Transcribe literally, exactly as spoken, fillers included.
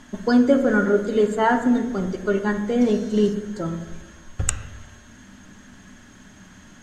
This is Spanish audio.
Como puente fueron reutilizadas en el puente colgante de Clifton.